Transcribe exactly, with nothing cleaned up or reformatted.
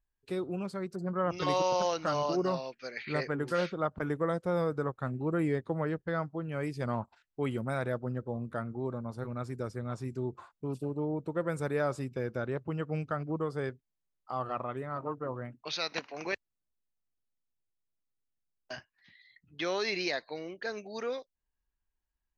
Que uno se ha visto siempre las películas de los No, no, canguros, no, pero es las que, películas, uff. las películas estas de, de los canguros y ve cómo ellos pegan puño y dice, no, uy, yo me daría puño con un canguro, no sé, una situación así, tú, tú, tú, tú, tú qué pensarías si te, te darías puño con un canguro, se agarrarían a golpe o qué? O sea, te pongo, yo diría, con un canguro.